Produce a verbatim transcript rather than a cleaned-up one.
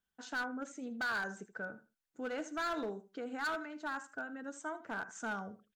achar uma assim básica por esse valor, porque realmente as câmeras são caras, são.